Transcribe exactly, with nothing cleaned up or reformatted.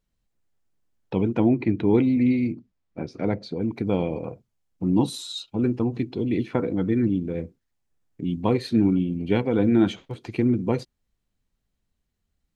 طب انت ممكن تقول لي، اسالك سؤال كده في النص، هل انت ممكن تقول لي ايه الفرق ما بين ال- البايثون والجافا؟ لان انا شفت كلمه بايثون